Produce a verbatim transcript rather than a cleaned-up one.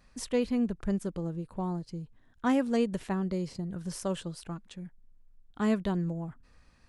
Stating the principle of equality, I have laid the foundation of the social structure. I have done more.